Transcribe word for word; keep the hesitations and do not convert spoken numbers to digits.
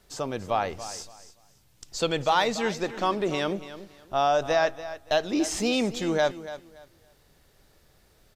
some advice. Some advisors that come to him uh, that at least seem to have